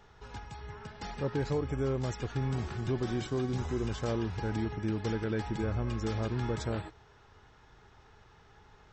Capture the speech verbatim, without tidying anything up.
په پېښور کې د ماسپښین دوه بجې شو. اوریدونکو د مشال راډیو په دې بله ګړۍ کې بیا هم زه هارون بچا